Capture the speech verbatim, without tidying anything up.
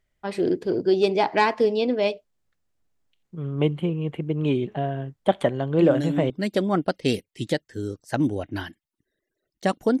Mọi sự thứ cứ diễn ra ra tự nhiên vậy. mình thì thì mình nghĩ là chắc chắn là người สิ่ง lớn หนึ่ thì ง phải ในจำนวนประเทศที่จะถูกสำรวจนั้นจากผล